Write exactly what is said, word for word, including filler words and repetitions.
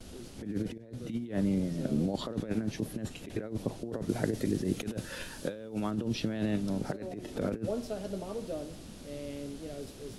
في الفيديوهات دي. يعني مؤخرا بقينا نشوف ناس كتير قوي فخوره بالحاجات اللي زي كده وما عندهمش مانع انه الحاجات دي تتعرض.